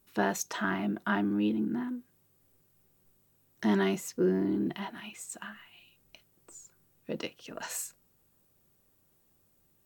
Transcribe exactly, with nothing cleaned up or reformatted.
first time I'm reading them. And I swoon and I sigh. It's ridiculous.